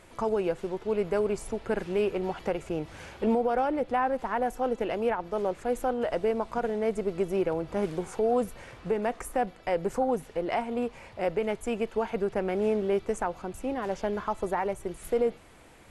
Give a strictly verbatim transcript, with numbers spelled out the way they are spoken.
قوية في بطولة دوري السوبر للمحترفين. المباراة اللي اتلعبت على صالة الأمير عبد الله الفيصل بمقر النادي بالجزيرة وانتهت بفوز بمكسب بفوز الأهلي بنتيجة واحد وثمانين لتسعة وخمسين علشان نحافظ على سلسلة